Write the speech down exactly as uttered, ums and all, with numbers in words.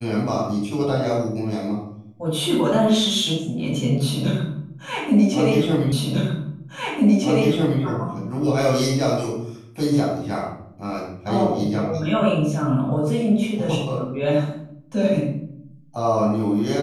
公园吧？你去过大家湖公园吗？我去过，但是是十几年前去的。你确啊，定没事儿没事儿你确啊，定没事儿没事儿。如果还有印象就分享一下儿啊，还有印哦，象吗？我没有印象了。我最近去的是纽约。对，啊，纽约